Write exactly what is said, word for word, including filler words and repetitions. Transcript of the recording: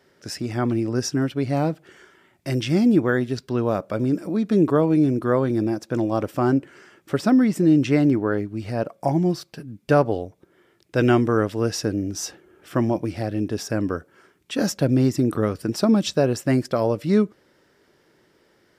to see how many listeners we have. And January just blew up. I mean, we've been growing and growing, and that's been a lot of fun. For some reason in January, we had almost double the number of listens from what we had in December. Just amazing growth, and so much that is thanks to all of you.